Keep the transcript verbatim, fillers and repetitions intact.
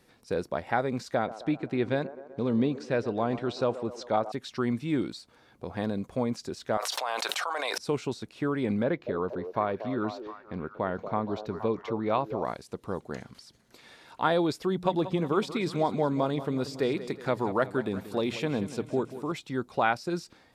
says by having Scott speak at the event, Miller Meeks has aligned herself with Scott's extreme views. Bohannon points to Scott's plan to terminate Social Security and Medicare every five years and require Congress to vote to reauthorize the programs. Iowa's three public universities want more money from the state to cover record inflation and support first-year classes.